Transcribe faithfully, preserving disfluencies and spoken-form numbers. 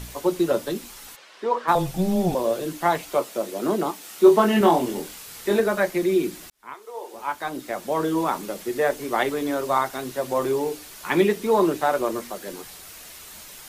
सबैतिर चाहिँ त्यो खालको इन्फ्रास्ट्रक्चर भनौँ न त्यो पनि नहुनु हो। त्यसले गर्दाखेरि हाम्रो आकांक्षा बढ्यो, हाम्रो विद्यार्थी भाइ बहिनीहरूको आकांक्षा बढ्यो, हामीले त्यो अनुसार गर्न सकेनौँ।